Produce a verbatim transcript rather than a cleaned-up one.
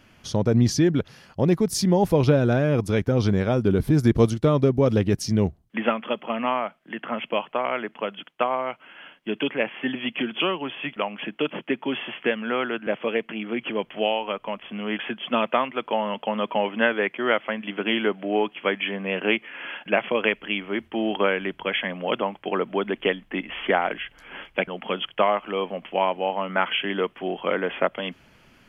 sont admissibles. On écoute Simon Forget-Allaire, directeur général de l'Office des producteurs de bois de la Gatineau. Les entrepreneurs, les transporteurs, les producteurs, il y a toute la sylviculture aussi. Donc, c'est tout cet écosystème-là là, de la forêt privée qui va pouvoir euh, continuer. C'est une entente là, qu'on, qu'on a convenue avec eux afin de livrer le bois qui va être généré de la forêt privée pour euh, les prochains mois, donc pour le bois de qualité sciage. Fait que nos producteurs là, vont pouvoir avoir un marché là, pour euh, le sapin